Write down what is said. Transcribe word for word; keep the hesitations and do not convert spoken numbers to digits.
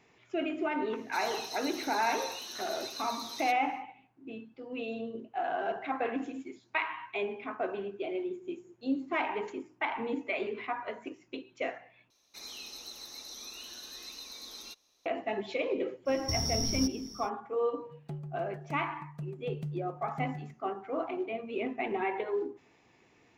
So this one is I, I will try uh, compare between uh, capability SISPEC and capability analysis. Inside the SISPEC means that you have a six picture. Assumption, the first assumption is control uh, chart, is it? Your process is control, and then we have another